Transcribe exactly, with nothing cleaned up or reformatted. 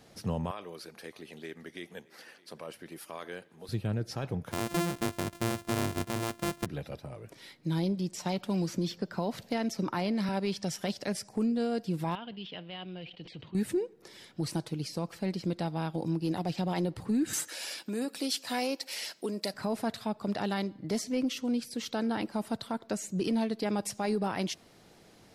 Normalos im täglichen Leben begegnen. Zum Beispiel die Frage, muss ich eine Zeitung kaufen? Geblättert habe. Nein, die Zeitung muss nicht gekauft werden. Zum einen habe ich das Recht als Kunde, die Ware, die ich erwerben möchte, zu prüfen. Muss natürlich sorgfältig mit der Ware umgehen, aber ich habe eine Prüfmöglichkeit und der Kaufvertrag kommt allein deswegen schon nicht zustande. Ein Kaufvertrag, das beinhaltet ja mal zwei Übereinstimmungen.